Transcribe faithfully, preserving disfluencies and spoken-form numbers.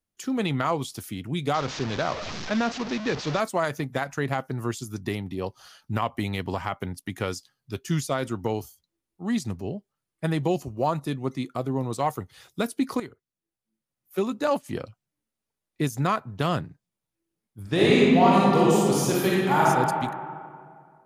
too many mouths to feed. We got to thin it out. And that's what they did. So that's why I think that trade happened versus the Dame deal not being able to happen. It's because the two sides were both reasonable and they both wanted what the other one was offering. Let's be clear. Philadelphia is not done. They wanted those specific assets because